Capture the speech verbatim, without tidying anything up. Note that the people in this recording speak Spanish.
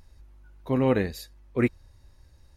Colores: